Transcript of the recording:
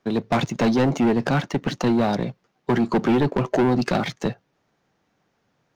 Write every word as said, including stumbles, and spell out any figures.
Le parti taglienti delle carte per tagliare o ricoprire qualcuno di carte.